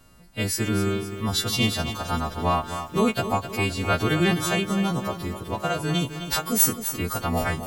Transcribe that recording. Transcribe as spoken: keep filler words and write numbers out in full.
する、まあ、初心者の方などは、どういったパッケージがどれぐらいの配分なのかということを分からずに託すっていう方も